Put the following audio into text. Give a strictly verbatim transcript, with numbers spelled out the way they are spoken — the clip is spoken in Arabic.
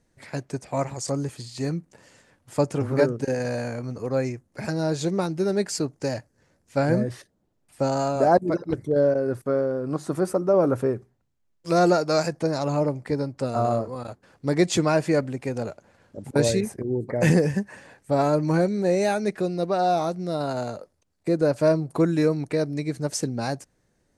حتة حوار حصل لي في الجيم فترة بجد، آه، من قريب. احنا الجيم عندنا ميكس وبتاع، فاهم؟ ماشي. ف... ده قاعد ف... ده اللي في في نص فيصل ده ولا فين؟ لا لا، ده واحد تاني على هرم كده. انت اه. ما, ما جيتش معايا فيه قبل كده، لا. طب ماشي. كويس، قول كام. فالمهم ايه يعني، كنا بقى قعدنا كده، فاهم؟ كل يوم كده بنيجي في نفس الميعاد،